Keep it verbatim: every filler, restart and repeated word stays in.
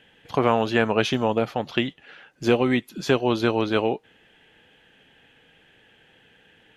quatre-vingt-onzième régiment d'infanterie, zéro huit zéro zéro zéro